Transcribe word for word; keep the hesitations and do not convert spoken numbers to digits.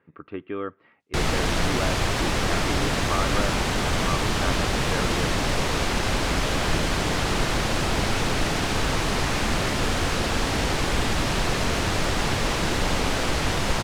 in particular is that the U S is happy with progress, um, not necessarily.